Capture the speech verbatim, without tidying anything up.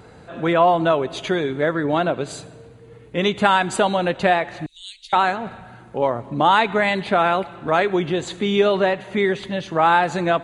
We all know it's true, every one of us. Anytime someone attacks my child or my grandchild, right, we just feel that fierceness rising up